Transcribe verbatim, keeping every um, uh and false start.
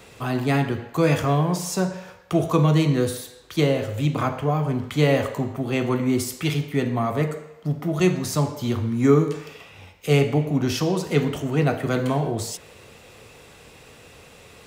un lien de cohérence pour commander une pierre vibratoire, une pierre que vous pourrez évoluer spirituellement avec. Vous pourrez vous sentir mieux et beaucoup de choses, et vous trouverez naturellement aussi